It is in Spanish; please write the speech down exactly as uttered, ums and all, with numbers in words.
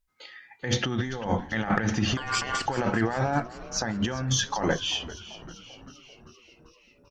Estudió en la prestigiosa escuela privada Saint John's College.